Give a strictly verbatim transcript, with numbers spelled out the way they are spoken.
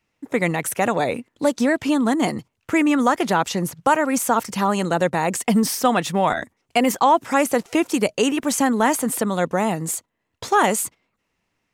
for your next getaway, like European linen, premium luggage options, buttery soft Italian leather bags, and so much more. And is all priced at fifty to eighty percent less than similar brands. Plus,